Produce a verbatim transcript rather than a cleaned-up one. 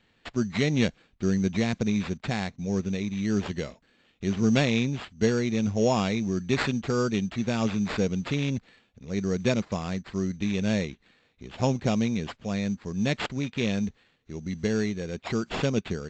Virginia during the Japanese attack more than eighty years ago. His remains, buried in Hawaii, were disinterred in two thousand seventeen and later identified through D N A. His homecoming is planned for next weekend. He'll be buried at a church cemetery